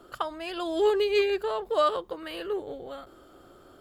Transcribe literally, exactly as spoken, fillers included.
เขาไม่รู้นี่ครอบครัวเขาก็ไม่รู้อะ